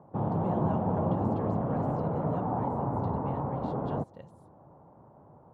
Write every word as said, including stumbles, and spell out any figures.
to bail out protesters arrested in the uprisings to demand racial justice.